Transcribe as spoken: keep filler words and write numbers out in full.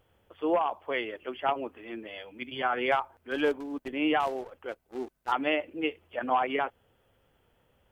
ဆိုအဖွဲရဲ့လှုပ်ရှားမှုသတင်းတွေကိုမီဒီယာတွေကလွယ်လွယ်ကူကူသတင်းရဖို့အတွက်ကိုဒါမဲ့နှစ်ဇန်နဝါရီ